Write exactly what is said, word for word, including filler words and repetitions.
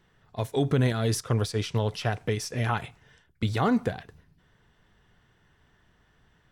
of OpenAI's conversational chat-based A I. Beyond that,